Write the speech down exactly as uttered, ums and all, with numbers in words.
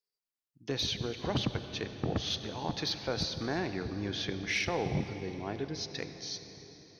This retrospective was the artist's first major museum show in the United States.